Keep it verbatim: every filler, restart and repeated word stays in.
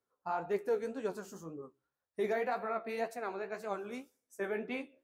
আর দেখতেও কিন্তু যথেষ্ট সুন্দর। এই গাড়িটা আপনারা পেয়ে যাচ্ছেন আমাদের কাছে অনলি সেভেন্টি